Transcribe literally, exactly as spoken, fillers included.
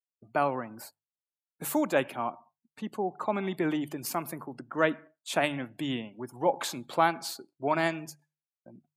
The bell rings. Before Descartes, people commonly believed in something called the great chain of being, with rocks and plants at one end, and